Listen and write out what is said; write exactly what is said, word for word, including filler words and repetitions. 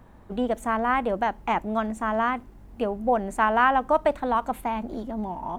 ดีกับซาร่าเดี๋ยวแบบแอบงอนซาร่าเดี๋ยวบ่นซาร่าแล้วก็ไปทะเลาะกับแฟนอีกอะหมอ